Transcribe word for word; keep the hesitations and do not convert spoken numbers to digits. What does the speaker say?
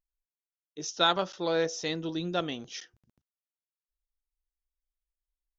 Estava florescendo lindamente.